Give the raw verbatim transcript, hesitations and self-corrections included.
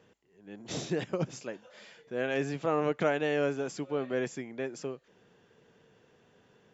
and then I was like, then I was in front of a crowd and then it was like super embarrassing then so